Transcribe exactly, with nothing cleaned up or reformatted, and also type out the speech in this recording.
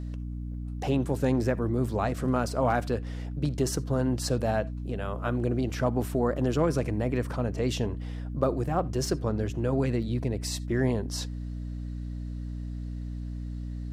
painful things that remove life from us. Oh, I have to be disciplined so that, you know, I'm going to be in trouble for it. And there's always like a negative connotation. But without discipline, there's no way that you can experience